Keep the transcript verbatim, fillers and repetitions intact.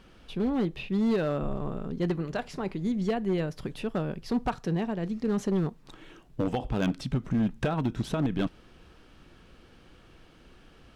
Et puis, il euh, y a des volontaires qui sont accueillis via des euh, structures euh, qui sont partenaires à la Ligue de l'enseignement. On va en reparler un petit peu plus tard de tout ça, mais bien